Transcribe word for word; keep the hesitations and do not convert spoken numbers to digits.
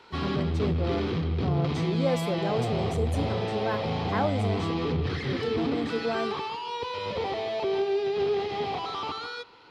他们这个呃职业所要求的一些技能之外，还有一件事情是这个面试官